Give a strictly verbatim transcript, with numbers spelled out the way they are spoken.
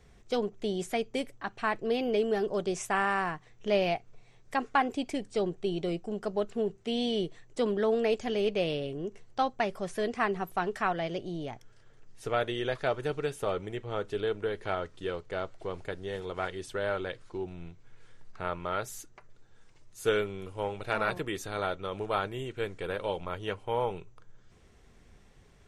โจมตีใส่ตึกอพาร์ตเมนต์ในเมืองโอเดซาและกำปั้นที่ถูกโจมตีโดยกลุ่มกบฏฮูตี้จมลงในทะเลแดงต่อไปขอเชิญท่านรับฟังข่าวรายละเอียดสวัสดีและข่าวพระเจ้าพุทธสอนมื้อนี้พอจะเริ่มด้วยข่าวเกี่ยวกับความขัดแย้งระหว่างอิสราเอลและกลุ่มฮามาสซึ่งรองประธานาธิบดีสหรัฐเนาะเมื่อวานนี้เพิ่นก็ได้ออกมาเรียกร้อง